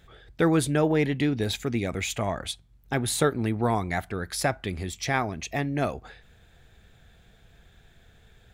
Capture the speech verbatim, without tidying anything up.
There was no way to do this for the other stars. I was certainly wrong after accepting his challenge, and no,